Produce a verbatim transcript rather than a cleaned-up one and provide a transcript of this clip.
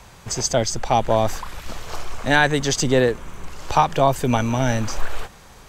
once it starts to pop off. And I think just to get it popped off in my mind,